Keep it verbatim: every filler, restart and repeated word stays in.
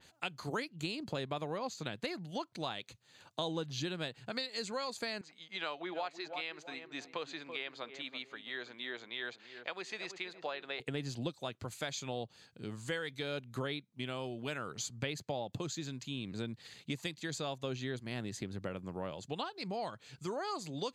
a great gameplay by the Royals tonight. They looked like a legitimate. I mean, as Royals fans, you know, we watch these games, the, these postseason games on T V for years and years and years, and we see these teams played, and they and they just look like professional, very good, great, you know, winners, baseball postseason teams. And you think to yourself, those years, man, these teams are better than the Royals. Well, not anymore. The Royals look